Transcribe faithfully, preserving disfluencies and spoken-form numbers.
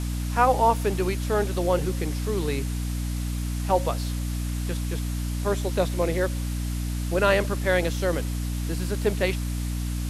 how often do we turn to the one who can truly help us? Just, just personal testimony here. When I am preparing a sermon, this is a temptation.